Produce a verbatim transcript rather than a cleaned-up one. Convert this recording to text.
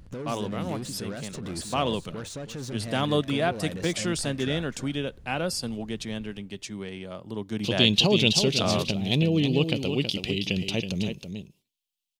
Those bottle opener. I don't want you to say can arrest. Bottle opener. Just download the app, take a picture, send it in, or tweet it at us, and we'll get you entered and get you a uh, little goodie so bag. So the intelligent search engine can manually look at the wiki page and type them in.